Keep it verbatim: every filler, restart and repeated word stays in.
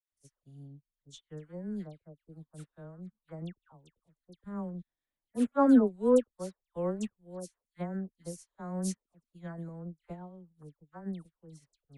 is driven that had been confirmed then out of the town, and from the wood was borne towards them the sound of the unknown bell with wonderful listening.